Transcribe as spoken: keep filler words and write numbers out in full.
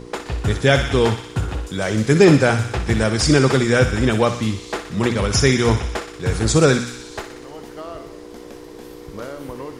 En este acto, la intendenta de la vecina localidad de Dinahuapi, Mónica Balseiro, la defensora del